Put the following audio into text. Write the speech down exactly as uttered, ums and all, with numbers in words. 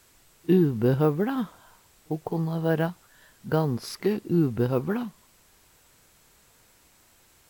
ubehøvla. Hun kunne være ganske ubehøvla.